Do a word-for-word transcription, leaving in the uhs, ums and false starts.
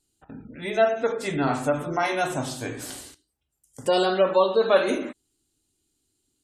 ঋণাত্মক চিহ্ন আসছে, অর্থাৎ মাইনাস আসছে, তাহলে আমরা বলতে পারি